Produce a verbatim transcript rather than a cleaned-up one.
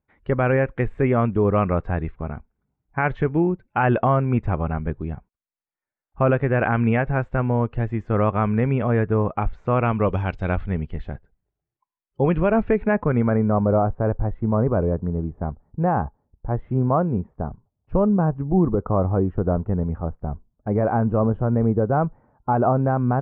که برایت قصه آن دوران را تعریف کنم. هرچه بود الان می توانم بگویم. حالا که در امنیت هستم و کسی سراغم نمی آید و افسارم را به هر طرف نمی کشد. امیدوارم فکر نکنی من این نامه را از سر پشیمانی برایت می نویسم. نه، پشیمان نیستم، چون مجبور به کارهایی شدم که نمی خواستم. اگر انجامشان نمی دادم الان نه من